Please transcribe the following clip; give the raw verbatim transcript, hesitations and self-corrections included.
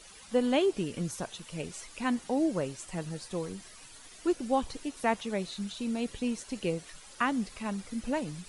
The lady in such a case can always tell her story, with what exaggeration she may please to give, and can complain,